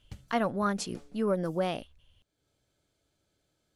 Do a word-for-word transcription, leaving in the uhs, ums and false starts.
I don't want you, you are in the way.